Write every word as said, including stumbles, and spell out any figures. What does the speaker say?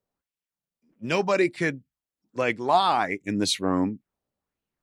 nobody could like lie in this room